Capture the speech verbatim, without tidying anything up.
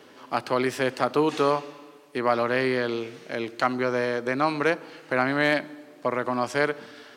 actualice estatutos y valoréis el, el cambio de, de nombre, pero a mí me, por reconocer